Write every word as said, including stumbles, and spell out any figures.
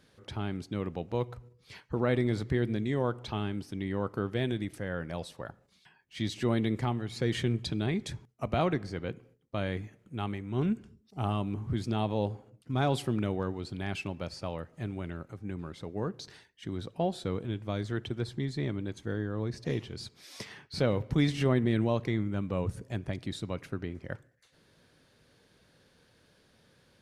Times notable book. Her writing has appeared in the New York Times, the New Yorker, Vanity Fair, and elsewhere. She's joined in conversation tonight about Exhibit by Nami Mun, um, whose novel Miles from Nowhere was a national bestseller and winner of numerous awards. She was also an advisor to this museum in its very early stages. So please join me in welcoming them both, and thank you so much for being here.